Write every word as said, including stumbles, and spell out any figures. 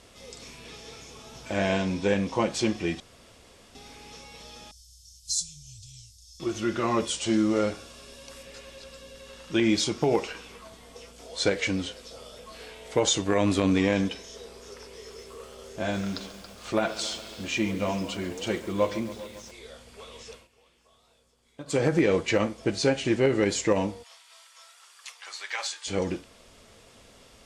And then quite simply, with regards to uh, the support sections, phosphor bronze on the end and flats machined on to take the locking. It's a heavy old chunk, but it's actually very, very strong because the gussets hold it.